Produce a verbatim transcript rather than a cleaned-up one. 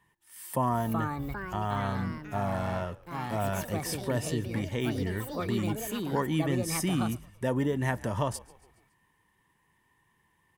fun, fun um, uh, uh, uh, expressive behavior, behavior B, or even C, that we didn't have to hustle.